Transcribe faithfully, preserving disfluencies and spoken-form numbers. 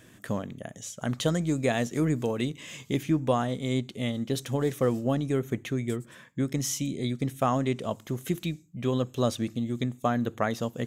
coin, guys. I'm telling you guys, everybody, if you buy it and just hold it for one year, for two year, you can see you can find it up to fifty dollar plus. We can you can find the price of